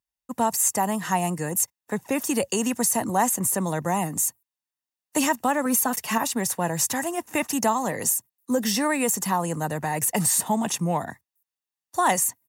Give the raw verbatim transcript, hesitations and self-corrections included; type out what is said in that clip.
Scoop up stunning high-end goods for fifty to eighty percent less than similar brands. They have buttery soft cashmere sweaters starting at fifty dollars, luxurious Italian leather bags, and so much more. Plus,